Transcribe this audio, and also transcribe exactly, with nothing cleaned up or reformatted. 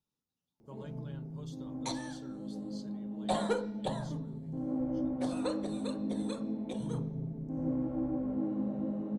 The Lakeland Post Office serves the city of Lakeland.